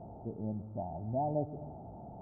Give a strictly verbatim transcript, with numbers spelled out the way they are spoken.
the inside. Now let's